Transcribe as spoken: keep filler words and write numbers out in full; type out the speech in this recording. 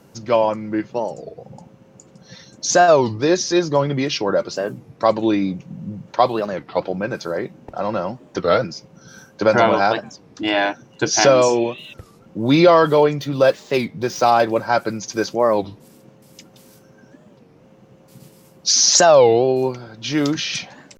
gone before. So this is going to be a short episode. Probably, probably only a couple minutes, right? I don't know. Depends. Depends probably. on what happens. Yeah, depends. So we are going to let fate decide what happens to this world. So, Juice,